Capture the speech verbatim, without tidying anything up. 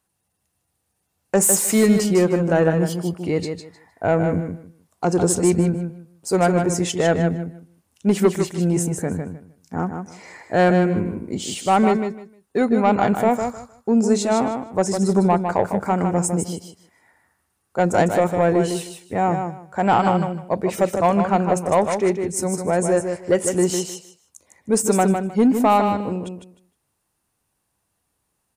es vielen Tieren leider nicht gut geht. Ähm, also das Leben, solange bis sie sterben, nicht wirklich genießen können. Ja? Ähm, ich war mir irgendwann einfach unsicher, was ich im Supermarkt kaufen kann und was nicht. Ganz einfach, weil ich, ja, keine Ahnung, ob ich vertrauen kann, was draufsteht, beziehungsweise letztlich müsste man hinfahren und